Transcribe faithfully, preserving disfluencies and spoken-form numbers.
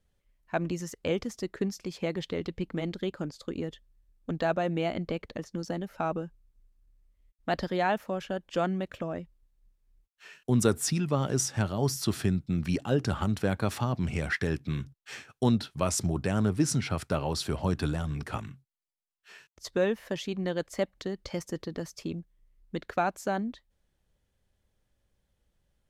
haben dieses älteste künstlich hergestellte Pigment rekonstruiert und dabei mehr entdeckt als nur seine Farbe. Materialforscher John McCloy. Unser Ziel war es, herauszufinden, wie alte Handwerker Farben herstellten und was moderne Wissenschaft daraus für heute lernen kann. Zwölf verschiedene Rezepte testete das Team mit Quarzsand,